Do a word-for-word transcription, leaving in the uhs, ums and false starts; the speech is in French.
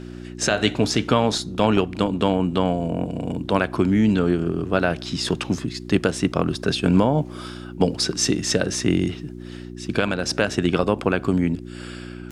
Ça a des conséquences dans, dans, dans, dans, dans la commune euh, voilà, qui se retrouve dépassée par le stationnement. Bon, c'est, c'est, assez, c'est quand même un aspect assez dégradant pour la commune.